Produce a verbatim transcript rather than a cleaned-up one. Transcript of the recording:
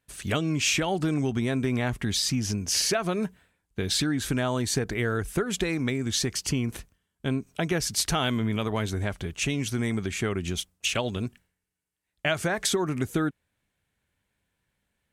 Young Sheldon will be ending after season seven. The series finale set to air Thursday, May the sixteenth. And I guess it's time. I mean, otherwise they'd have to change the name of the show to just Sheldon. F X ordered a third